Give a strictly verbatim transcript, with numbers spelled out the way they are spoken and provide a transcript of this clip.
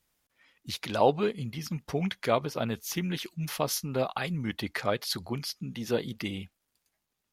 Ich glaube, in diesem Punkt gab es eine ziemlich umfassende Einmütigkeit zugunsten dieser Idee.